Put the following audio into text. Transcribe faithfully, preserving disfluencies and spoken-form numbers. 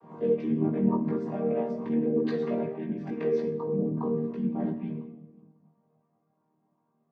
El clima de Montes Sagras tiene muchas características en común con el clima alpino.